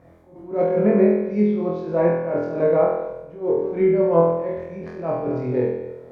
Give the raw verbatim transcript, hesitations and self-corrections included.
को पूरा करने में तीस करोड़ से ज़ायद का अर्सा लगा, जो फ्रीडम ऑफ एक्ट की खिलाफ वर्जी है।